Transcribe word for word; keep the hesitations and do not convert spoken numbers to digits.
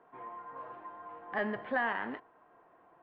And the plan